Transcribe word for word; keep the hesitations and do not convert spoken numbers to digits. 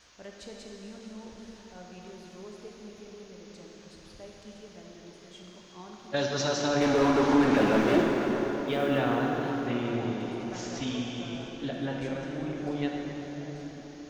और अच्छे अच्छे न्यू न्यू वीडियोस रोज़ देखने के लिए मेरे चैनल को सब्सक्राइब कीजिए, बेल नोटिफिकेशन को ऑन कीजिए. Después hasta viendo un documental también y hablaban de si la, la Tierra es muy, muy